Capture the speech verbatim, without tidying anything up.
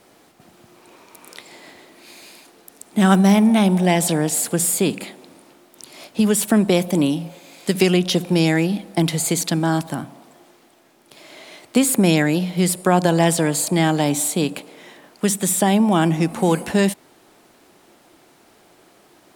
Now a man named Lazarus was sick. He was from Bethany, the village of Mary and her sister Martha. This Mary, whose brother Lazarus now lay sick, was the same one who poured perfume